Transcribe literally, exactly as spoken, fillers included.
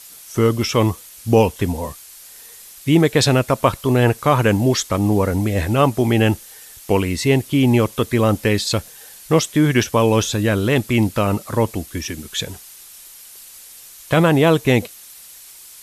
Ferguson, Baltimore. Viime kesänä tapahtuneen kahden mustan nuoren miehen ampuminen poliisien kiinniottotilanteissa nosti Yhdysvalloissa jälleen pintaan rotukysymyksen. Tämän jälkeen